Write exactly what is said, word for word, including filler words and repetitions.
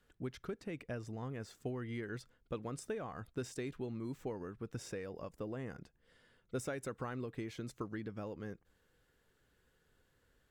which could take as long as four years, but once they are, the state will move forward with the sale of the land. The sites are prime locations for redevelopment.